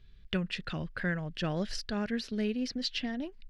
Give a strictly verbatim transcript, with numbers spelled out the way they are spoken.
Don't you call Colonel Jolliffe's daughters ladies, Miss Channing?